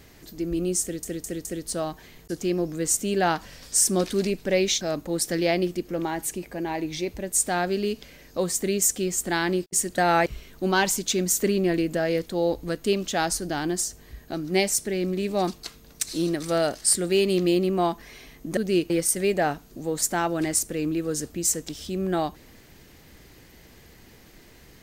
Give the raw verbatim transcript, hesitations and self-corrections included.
Tudi ministrico o tem obvestila, smo tudi prejšnji po ustaljenih diplomatskih kanalih že predstavili avstrijski strani, ki se ta v marsičem strinjali, da je to v tem času danes nesprejemljivo in v Sloveniji menimo, da tudi je seveda v ustavo nesprejemljivo zapisati himno.